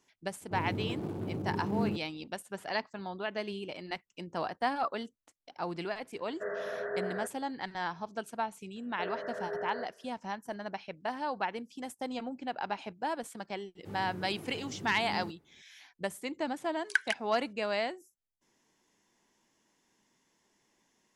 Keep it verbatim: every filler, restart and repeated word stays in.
بس بعدين انت اهو يعني، بس بسألك في الموضوع ده ليه؟ لانك انت وقتها قلت او دلوقتي قلت ان مثلا انا هفضل سبع سنين مع الواحده فهتعلق فيها فهنسى ان انا بحبها، وبعدين في ناس تانية ممكن ابقى بحبها بس ما كل... ما, ما يفرقوش معايا قوي. بس انت مثلا في حوار الجواز